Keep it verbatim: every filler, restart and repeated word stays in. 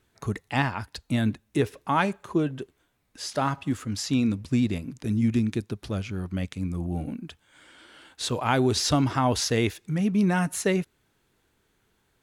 could act, and if I could stop you from seeing the bleeding, then you didn't get the pleasure of making the wound. So I was somehow safe, maybe not safe.